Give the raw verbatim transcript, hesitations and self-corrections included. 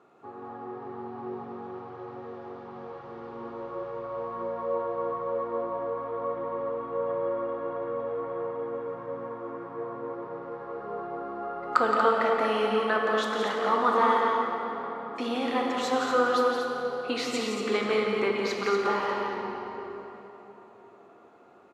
Colócate en una postura cómoda, cierra tus ojos y simplemente disfruta.